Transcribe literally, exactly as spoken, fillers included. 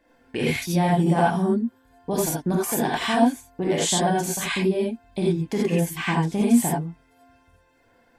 باختيار غذائهم وسط نقص الأبحاث والإرشادات الصحية اللي بتدرس الحالتين سوا.